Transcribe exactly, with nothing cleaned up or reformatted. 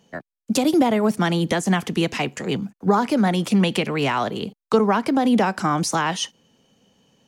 Getting better with money doesn't have to be a pipe dream. Rocket Money can make it a reality. Go to rocketmoney.com slash